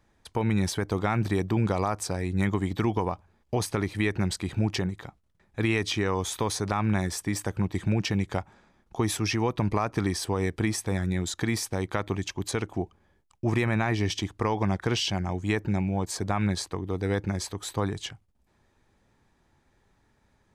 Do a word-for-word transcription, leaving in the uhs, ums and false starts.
Spominje svetog Andrije Dunga Laca i njegovih drugova, ostalih vijetnamskih mučenika. Riječ je o sto sedamnaest istaknutih mučenika koji su životom platili svoje pristajanje uz Krista i katoličku crkvu u vrijeme najžešćih progona kršćana u Vijetnamu od sedamnaestog do devetnaestog stoljeća.